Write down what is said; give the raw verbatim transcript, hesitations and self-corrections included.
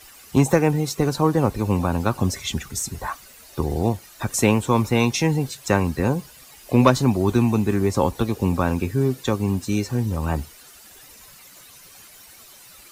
인스타그램 해시태그 서울대는 어떻게 공부하는가 검색해주시면 좋겠습니다. 또 학생, 수험생, 취준생, 직장인 등 공부하시는 모든 분들을 위해서 어떻게 공부하는 게 효율적인지 설명한